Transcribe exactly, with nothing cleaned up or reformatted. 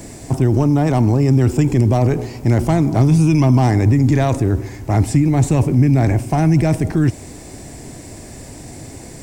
Out there one night, I'm laying there thinking about it, and I find, now this is in my mind, I didn't get out there, but I'm seeing myself at midnight. I finally got the courage